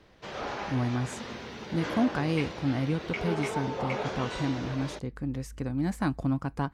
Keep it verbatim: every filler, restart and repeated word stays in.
思います。で、今回このエリオット・ペイジさんという方をテーマに話していくんですけど、皆さんこの方